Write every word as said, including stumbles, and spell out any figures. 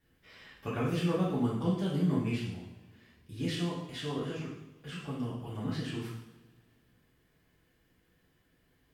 Porque a veces uno va como en contra de uno mismo. Y eso, eso, eso, eso es cuando, cuando más se sufre.